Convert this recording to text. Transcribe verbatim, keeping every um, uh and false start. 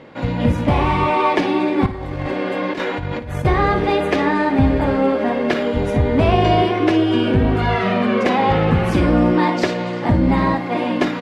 It's bad enough. Something's coming over me to make me wonder. Too much of nothing.